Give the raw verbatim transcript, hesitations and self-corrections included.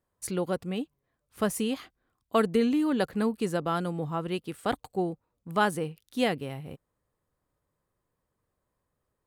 اس لغت میں فصیح اور دلی و لکھنؤ کی زبان و محاورے کے فرق کو واضح کیا گیا ہے ۔